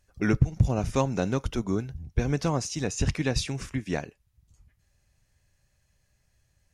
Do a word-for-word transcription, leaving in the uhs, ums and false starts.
Le pont prend la forme d'un octogone, permettant ainsi la circulation fluviale.